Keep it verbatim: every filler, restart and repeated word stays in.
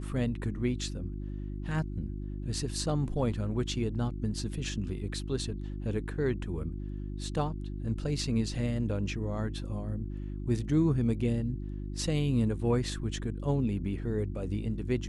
friend could reach them. Hatton, as if some point on which he had not been sufficiently explicit had occurred to him, stopped and, placing his hand on Gerard's arm, withdrew him again, saying in a voice which could only be heard by the individual